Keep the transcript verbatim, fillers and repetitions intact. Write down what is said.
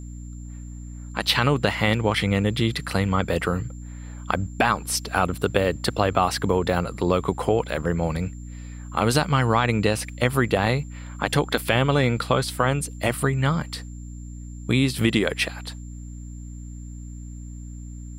I channeled the hand-washing energy to clean my bedroom. I bounced out of the bed to play basketball down at the local court every morning. I was at my writing desk every day. I talked to family and close friends every night. We used video chat.